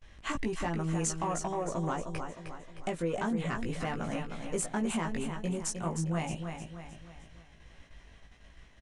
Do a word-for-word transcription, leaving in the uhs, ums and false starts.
Happy families are all alike. Every unhappy family is unhappy in its own way.